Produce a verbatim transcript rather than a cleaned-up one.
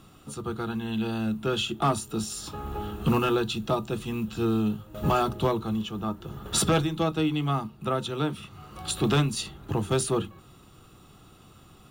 pe care ne le dă și astăzi, în unele citate, fiind mai actual ca niciodată. Sper din toată inima, dragi elevi, studenți, profesori,